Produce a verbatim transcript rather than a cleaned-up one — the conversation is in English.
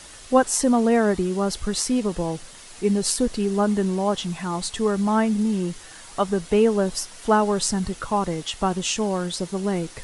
What similarity was perceivable in the sooty London lodging-house to remind me of the bailiff's flower-scented cottage by the shores of the lake?